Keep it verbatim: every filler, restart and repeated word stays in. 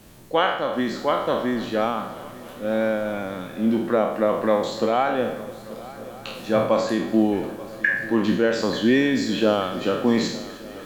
quarta vez, quarta vez já é, indo para a Austrália. Já passei por, por diversas vezes, já, já conheci.